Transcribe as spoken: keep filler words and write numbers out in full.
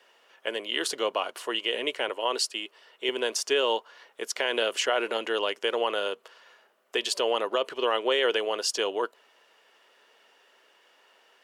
and then years to go by before you get any kind of honesty. Even then, still, it's kind of shrouded under, like, they don't want to, they just don't want to rub people the wrong way, or they want to still work.